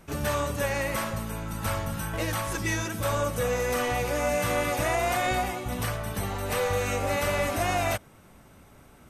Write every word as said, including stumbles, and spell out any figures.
It's a beautiful day.